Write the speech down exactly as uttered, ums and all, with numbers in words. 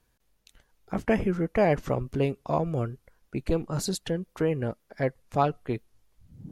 After he retired from playing Ormond became assistant trainer at Falkirk.